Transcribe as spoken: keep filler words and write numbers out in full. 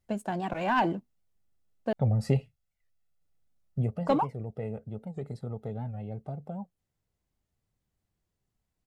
pestaña real. Pues, ¿Cómo así? Yo pensé ¿cómo? que solo pega, yo pensé que solo pegan ahí al párpado.